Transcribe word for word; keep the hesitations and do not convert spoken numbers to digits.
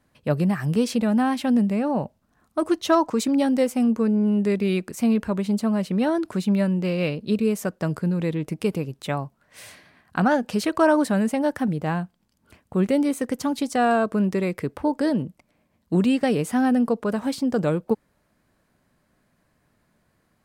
여기는 안 계시려나 하셨는데요. 아, 그쵸. 구십 년대생 분들이 생일팝을 신청하시면 구십 년대에 일 위 했었던 그 노래를 듣게 되겠죠. 아마 계실 거라고 저는 생각합니다. 골든디스크 청취자분들의 그 폭은 우리가 예상하는 것보다 훨씬 더 넓고